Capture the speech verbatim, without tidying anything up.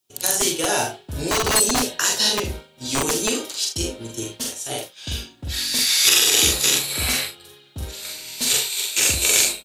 風が喉に当たるようにしてみてください。